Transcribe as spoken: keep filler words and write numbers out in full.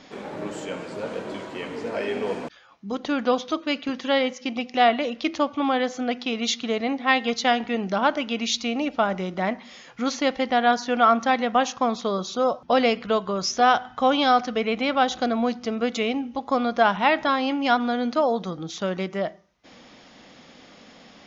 Rusya'mıza ve Türkiye'mize hayırlı olsun. Bu tür dostluk ve kültürel etkinliklerle iki toplum arasındaki ilişkilerin her geçen gün daha da geliştiğini ifade eden Rusya Federasyonu Antalya Başkonsolosu Oleg Rogoz'da Konyaaltı Belediye Başkanı Muhittin Böcek'in bu konuda her daim yanlarında olduğunu söyledi.